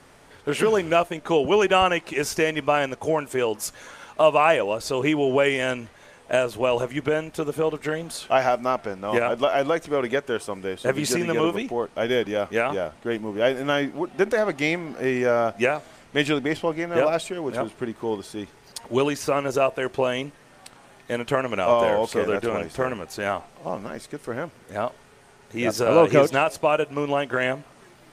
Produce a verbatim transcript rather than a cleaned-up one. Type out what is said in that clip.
There's really nothing cool. Willie Donick is standing by in the cornfields of Iowa, so he will weigh in as well. Have you been to the Field of Dreams? I have not been, no. Yeah. I'd, li- I'd like to be able to get there someday. So have you seen the movie? I did, yeah. Yeah? Yeah, great movie. I, and I w- didn't they have a game, a uh, yeah. Major League Baseball game there yep. last year, which yep. was pretty cool to see. Willie's son is out there playing in a tournament out oh, there. Okay. So they're That's doing nice, tournaments, yeah. Oh, nice. Good for him. Yeah. He's, uh, he's not spotted Moonlight Graham.